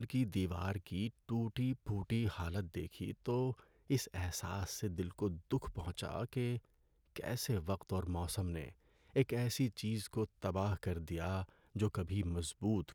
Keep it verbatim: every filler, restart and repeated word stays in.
کی دیوار کی ٹوٹی پھوٹی حالت دیکھی تو اس احساس سے دل کو دکھ پہنچا کہ کیسے وقت اور موسم نے ایک ایسی چیز کو تباہ کر دیا جو کبھی مضبوط